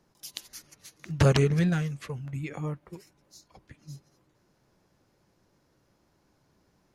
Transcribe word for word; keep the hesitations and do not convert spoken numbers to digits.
The railway line from D R to Upping.